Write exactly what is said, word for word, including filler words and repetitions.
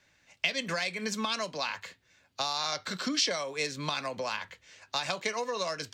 Ebon Dragon is mono black. Uh, Kakusho is mono black. Uh, Hellcat Overlord is